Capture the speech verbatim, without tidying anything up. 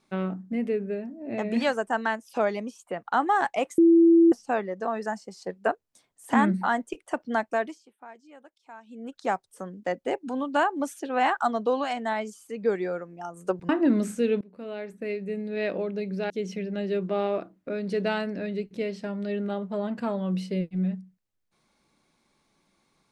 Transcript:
Ya, ne dedi? Ee... Ya biliyor zaten, ben söylemiştim ama ex söyledi, o yüzden şaşırdım. Sen hmm. antik tapınaklarda şifacı ya da kahinlik yaptın dedi. Bunu da Mısır veya Anadolu enerjisi görüyorum yazdı bunu. Abi Mısır'ı bu kadar sevdin ve orada güzel geçirdin, acaba önceden önceki yaşamlarından falan kalma bir şey mi?